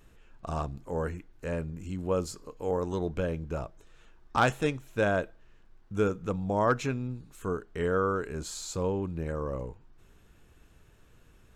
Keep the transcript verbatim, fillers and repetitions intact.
um, or he, and he was or a little banged up. I think that the the margin for error is so narrow